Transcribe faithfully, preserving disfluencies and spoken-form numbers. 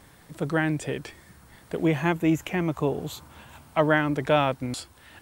for granted that we have these chemicals around the gardens,